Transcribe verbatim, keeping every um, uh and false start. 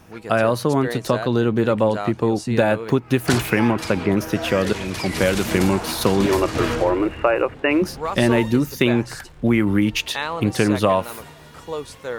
I also want to talk a little bit about people that put different frameworks against each other and compare the frameworks solely on a performance side of things. And I do think we reached, in terms of